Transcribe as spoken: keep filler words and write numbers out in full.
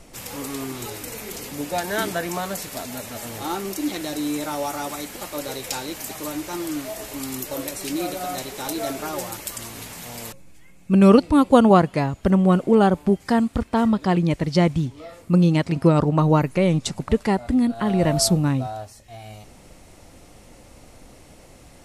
Hmm. Bukannya dari mana sih Pak? Ah, mungkin ya dari rawa-rawa itu atau dari kali. Kebetulan kan hmm, kompleks ini dekat dari kali dan rawa. Menurut pengakuan warga, penemuan ular bukan pertama kalinya terjadi, mengingat lingkungan rumah warga yang cukup dekat dengan aliran sungai.